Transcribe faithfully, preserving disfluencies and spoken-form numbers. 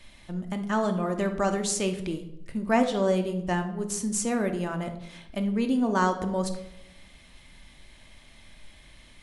and Eleanor their brother's safety, congratulating them with sincerity on it, and reading aloud the most